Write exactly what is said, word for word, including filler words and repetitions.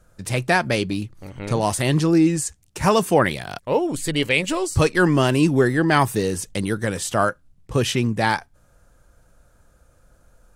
to take that baby mm-hmm. to Los Angeles, California. Oh, City of Angels? Put your money where your mouth is, and you're going to start pushing that